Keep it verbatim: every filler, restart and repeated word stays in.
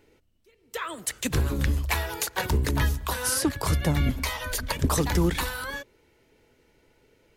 Subkultuur.